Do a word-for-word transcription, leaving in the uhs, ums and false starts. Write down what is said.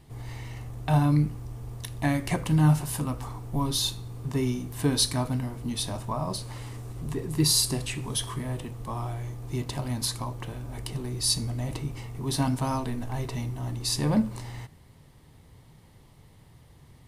Um, uh, Captain Arthur Phillip was the first governor of New South Wales. Th this statue was created by the Italian sculptor Achille Simonetti. It was unveiled in eighteen ninety-seven.